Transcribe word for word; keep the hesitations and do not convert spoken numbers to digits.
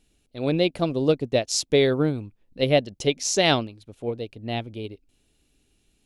And when they come to look at that spare room, they had to take soundings before they could navigate it.